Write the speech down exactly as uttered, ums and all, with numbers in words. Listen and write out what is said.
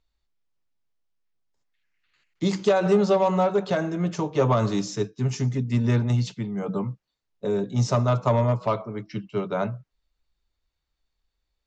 İlk geldiğim zamanlarda kendimi çok yabancı hissettim. Çünkü dillerini hiç bilmiyordum. Ee, insanlar tamamen farklı bir kültürden.